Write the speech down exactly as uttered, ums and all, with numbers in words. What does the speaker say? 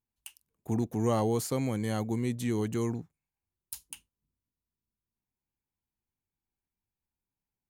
Kùrukùru àwọsánmọ̀ ní aago méjì ọjọ́rú.